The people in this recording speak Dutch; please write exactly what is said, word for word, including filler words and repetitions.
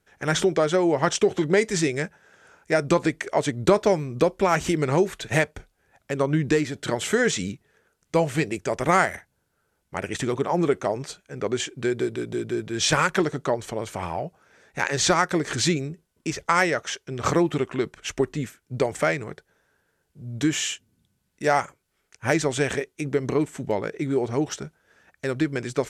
En hij stond daar zo hartstochtelijk mee te zingen. Ja, dat ik, als ik dat dan, dat plaatje in mijn hoofd heb en dan nu deze transfer zie, dan vind ik dat raar. Maar er is natuurlijk ook een andere kant. En dat is de, de, de, de, de, de zakelijke kant van het verhaal. Ja, en zakelijk gezien is Ajax een grotere club sportief dan Feyenoord. Dus ja, hij zal zeggen, ik ben broodvoetballer, ik wil het hoogste. En op dit moment is dat